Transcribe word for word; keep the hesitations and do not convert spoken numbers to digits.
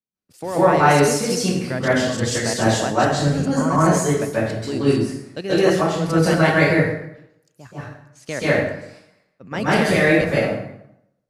For Ohio's fifteenth congressional district special election, he was honestly expected to lose. Look at this Washington Post headline right here. Yeah, yeah. Scary. Scary. But Mike, Mike Carey failed.